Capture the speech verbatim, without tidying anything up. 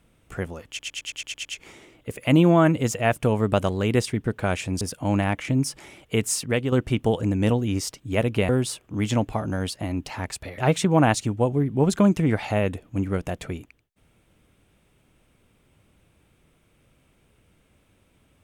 privilege. If anyone is effed over by the latest repercussions of his own actions, it's regular people in the Middle East, yet again, regional partners, and taxpayers. I actually want to ask you, what were what was going through your head when you wrote that tweet?